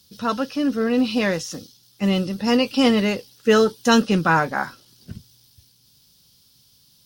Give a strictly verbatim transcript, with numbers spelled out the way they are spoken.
Republican Vernon Harrison, and Independent candidate Phil Dunkelbarger.